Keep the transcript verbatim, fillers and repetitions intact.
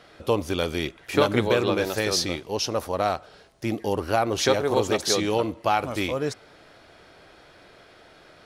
Δηλαδή, Ποιο να μην παίρνουμε δηλαδή θέση όσον αφορά την οργάνωση ακροδεξιών πάρτι.